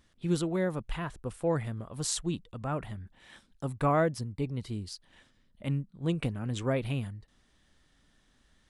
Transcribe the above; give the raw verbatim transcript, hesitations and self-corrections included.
He was aware of a path before him, of a suite about him, of guards and dignities, and Lincoln on his right hand.